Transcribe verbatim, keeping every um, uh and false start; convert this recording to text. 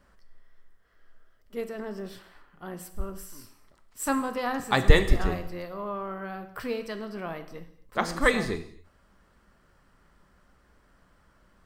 get another, I suppose, somebody else's identity idea, or uh, create another idea. That's himself. Crazy.